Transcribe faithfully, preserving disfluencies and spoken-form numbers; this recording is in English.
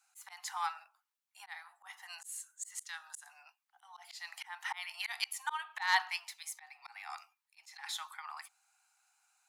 spent on, you know, weapons systems and election campaigning. You know, it's not a bad thing to be spending money on international criminal accounts.